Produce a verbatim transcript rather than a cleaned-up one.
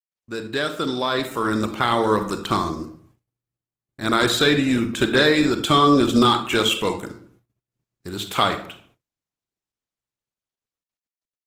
that death and life are in the power of the tongue. And I say to you, today the tongue is not just spoken, it is typed.